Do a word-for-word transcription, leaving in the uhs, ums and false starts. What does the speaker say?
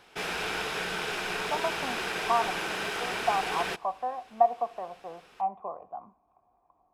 Somerset Economy is based on agriculture, medical services, and tourism.